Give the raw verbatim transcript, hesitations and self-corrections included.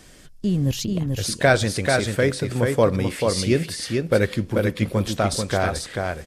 e energia. A secagem tem que ser feita de uma forma eficiente para que o produto, enquanto está a secar,